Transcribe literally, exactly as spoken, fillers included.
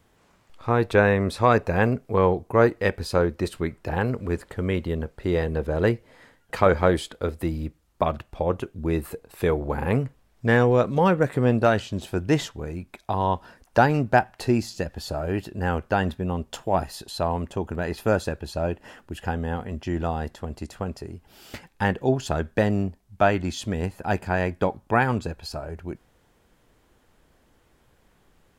Hi James, hi Dan. Well, great episode this week, Dan, with comedian Pierre Novelli, co-host of the Bud Pod with Phil Wang. Now, uh, my recommendations for this week are Dane Baptiste's episode. Now, Dane's been on twice, so I'm talking about his first episode, which came out in July twenty twenty, and also Ben Bailey Smith, aka Doc Brown's episode, which